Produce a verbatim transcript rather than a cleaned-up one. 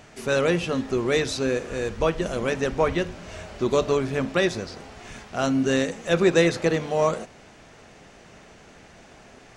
Federation to raise a, a budget, a raise their budget to go to different places, and uh, every day it's getting more